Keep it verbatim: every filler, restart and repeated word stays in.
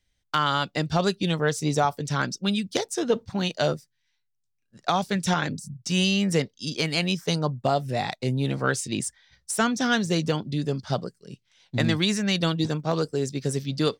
um, and public universities oftentimes, when you get to the point of oftentimes deans and, and anything above that in universities, sometimes they don't do them publicly. Mm-hmm. And the reason they don't do them publicly is because if you do it